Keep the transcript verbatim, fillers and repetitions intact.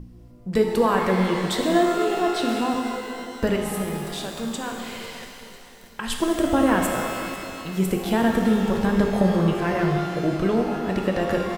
De toate celelalte nu era ceva prezent. Și atunci aș pune întrebarea asta. Este chiar atât de importantă comunicarea în cuplu? Adică dacă